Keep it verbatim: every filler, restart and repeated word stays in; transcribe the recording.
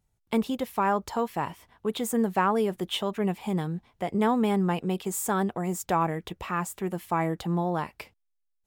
And he defiled Topheth, which is in the valley of the children of Hinnom, that no man might make his son or his daughter to pass through the fire to Molech.